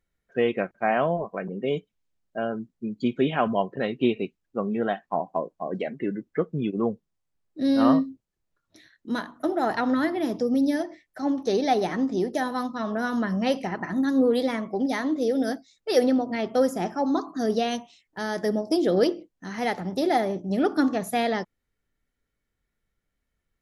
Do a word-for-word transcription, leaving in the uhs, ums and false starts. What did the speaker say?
thuê cà pháo hoặc là những cái ờ, chi phí hao mòn thế này thế kia thì gần như là họ họ họ giảm thiểu được rất nhiều luôn đó. Ừ. Mà đúng rồi, ông nói cái này tôi mới nhớ, không chỉ là giảm thiểu cho văn phòng đâu mà ngay cả bản thân người đi làm cũng giảm thiểu nữa. Ví dụ như một ngày tôi sẽ không mất thời gian à, từ một tiếng rưỡi à, hay là thậm chí là những lúc không kẹt xe là